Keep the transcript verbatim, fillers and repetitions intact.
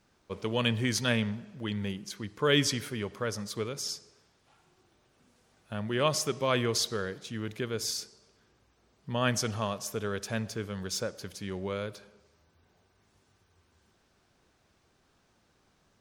but the one in whose name we meet. We praise you for your presence with us. And we ask that by your Spirit you would give us minds and hearts that are attentive and receptive to your word.